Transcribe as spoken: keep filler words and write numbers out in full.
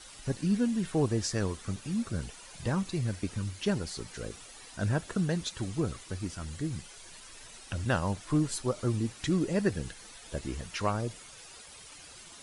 But even before they sailed from England, Doughty had become jealous of Drake and had commenced to work for his undoing. And now proofs were only too evident that he had tried